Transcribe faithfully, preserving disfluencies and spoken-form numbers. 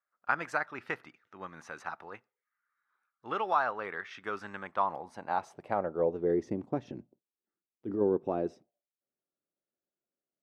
I'm exactly fifty, the woman says happily. A little while later, she goes into McDonald's and asks the counter girl the very same question. The girl replies,